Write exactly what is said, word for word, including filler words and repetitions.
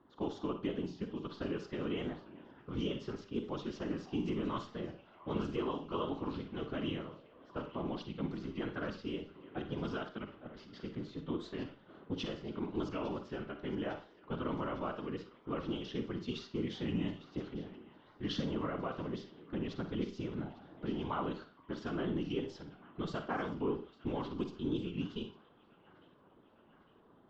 Московского пединститута в советское время, в ельцинские послесоветские девяностые он сделал головокружительную карьеру, став помощником президента России, одним из авторов Российской Конституции, участником мозгового центра Кремля, в котором вырабатывались важнейшие политические решения с тех лет. Решения вырабатывались, конечно, коллективно, принимал их персонально Ельцин, но Сахаров был, может быть, и не великий